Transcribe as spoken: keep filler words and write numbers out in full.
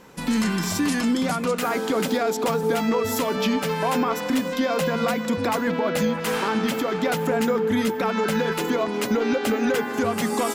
See me, I no like your girls cause them no surgery. All my street girls, they like to carry body. And if your girlfriend no green, can no live fear, no live fear because